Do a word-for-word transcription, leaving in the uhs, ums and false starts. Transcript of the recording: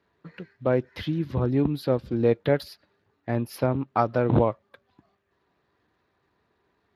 followed by three volumes of letters and some other work.